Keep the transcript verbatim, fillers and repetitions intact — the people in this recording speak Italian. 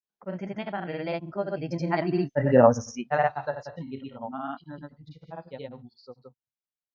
contenevano l'elenco dei generi pericolosi dalla trattazione di Roma fino al principato di Augusto.